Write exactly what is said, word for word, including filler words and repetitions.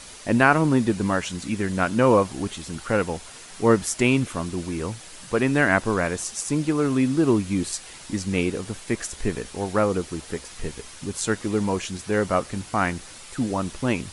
And not only did the Martians either not know of, which is incredible, or abstain from the wheel, but in their apparatus singularly little use is made of the fixed pivot, or relatively fixed pivot, with circular motions thereabout confined to one plane.